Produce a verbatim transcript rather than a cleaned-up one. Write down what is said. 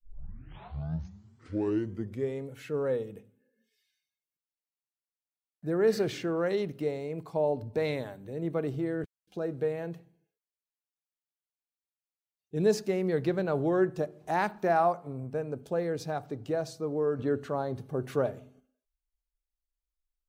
Played the game of charade. There is a charade game called Band. Anybody here played Band? In this game, you're given a word to act out, and then the players have to guess the word you're trying to portray.